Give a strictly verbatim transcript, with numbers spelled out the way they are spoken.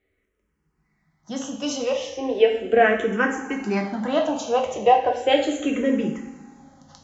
Если ты живешь в семье, в браке двадцать пять лет, но при этом человек тебя всячески гнобит,